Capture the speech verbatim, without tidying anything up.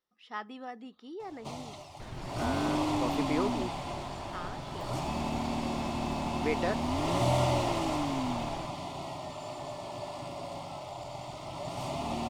शादी वादी की या नहीं? आ, कॉफी पियोगी? हाँ श्योर। वेटर।